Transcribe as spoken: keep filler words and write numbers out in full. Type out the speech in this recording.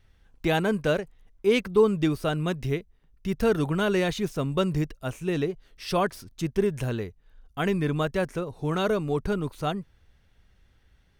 त्यानंतर एक दोन दिवसांमध्ये तिथं रुग्णालयाशी संबंधित असलेले शॉट्स चित्रित झाले आणि निर्मात्याचं होणारं मोठं नुकसान